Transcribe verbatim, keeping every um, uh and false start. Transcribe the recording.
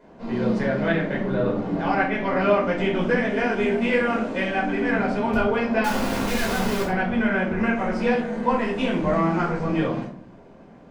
O sea, no es especulador. Ahora, ¿qué corredor, Pechito? Ustedes le advirtieron en la primera o la segunda vuelta. Tiene rápido Canapino en el primer parcial. Con el tiempo, nada más respondió.